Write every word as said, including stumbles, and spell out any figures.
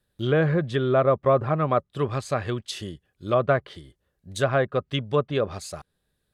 ଲେହ୍ ଜିଲ୍ଲାର ପ୍ରଧାନ ମାତୃଭାଷା ହେଉଛି ଲଦାଖୀ, ଯାହା ଏକ ତିବ୍ବତୀୟ ଭାଷା ।